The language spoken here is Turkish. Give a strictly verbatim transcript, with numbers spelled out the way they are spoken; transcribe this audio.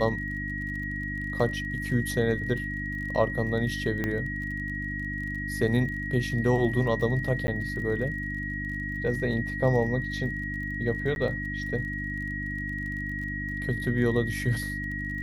Adam kaç iki üç senedir arkandan iş çeviriyor. Senin peşinde olduğun adamın ta kendisi böyle. Biraz da intikam almak için yapıyor da işte kötü bir yola düşüyor.